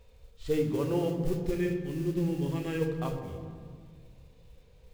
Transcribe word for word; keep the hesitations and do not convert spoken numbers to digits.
সেই গণ অভ্যুত্থানের অন্যতম মহানায়ক আপনি।